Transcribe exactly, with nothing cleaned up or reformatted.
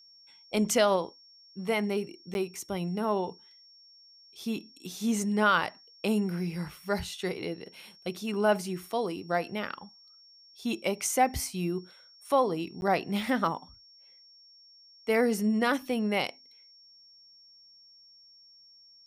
Until then they they explain, "No, he he's not angry or frustrated. Like, he loves you fully right now. He accepts you fully right now. There is nothing that"